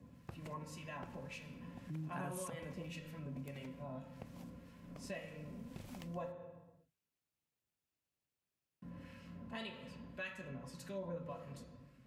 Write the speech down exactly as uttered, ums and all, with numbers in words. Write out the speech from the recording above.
if you want to see that portion. I have a little annotation from the beginning uh, saying what... Anyways, back to the mouse. Let's go over the buttons.